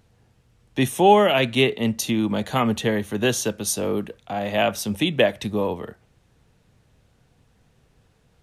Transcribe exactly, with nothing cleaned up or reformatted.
Before I get into my commentary for this episode, I have some feedback to go over.